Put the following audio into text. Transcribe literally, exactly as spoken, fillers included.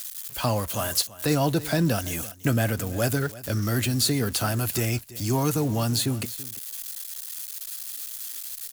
Power plants, they all depend on you. No matter the weather, emergency, or time of day, you're the ones who...